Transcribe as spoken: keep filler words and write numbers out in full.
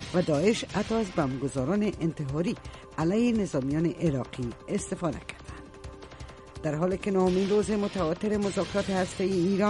و داعش حتی از بمبگذاران انتحاری علیه نظامیان عراقی استفاده کردند. در حالی که نهمین روز متواتر مذاکرات هسته‌ای ایران